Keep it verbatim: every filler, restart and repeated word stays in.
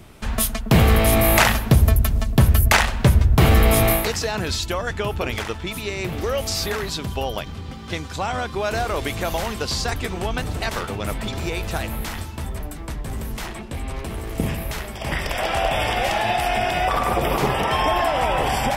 It's an historic opening of the P B A World Series of Bowling. Can Clara Guerrero become only the second woman ever to win a P B A title?